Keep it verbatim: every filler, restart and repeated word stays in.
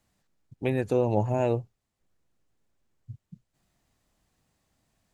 Viene todo mojado.